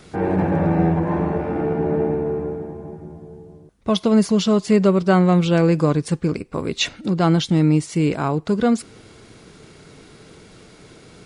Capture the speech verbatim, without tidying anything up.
Poštovani slušalci, dobar dan vam želi Gorica Pilipović. U današnjoj emisiji Autogram